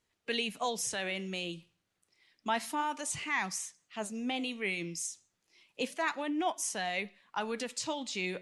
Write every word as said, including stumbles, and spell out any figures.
believe also in me. My Father's house has many rooms. If that were not so, I would have told you